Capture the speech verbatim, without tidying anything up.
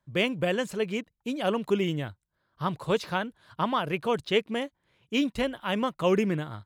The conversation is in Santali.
ᱵᱮᱝᱠ ᱵᱮᱞᱮᱱᱥ ᱞᱟᱹᱜᱤᱫ ᱤᱧ ᱟᱞᱚᱢ ᱠᱩᱞᱤᱭᱤᱧᱟ ᱾ ᱟᱢ ᱠᱷᱚᱡ ᱠᱷᱟᱱ ᱟᱢᱟᱜ ᱨᱮᱠᱚᱨᱰ ᱪᱮᱠ ᱢᱮ ᱾ ᱤᱧ ᱴᱷᱮᱱ ᱟᱭᱢᱟ ᱠᱟᱹᱣᱰᱤ ᱢᱮᱱᱟᱜᱼᱟ ᱾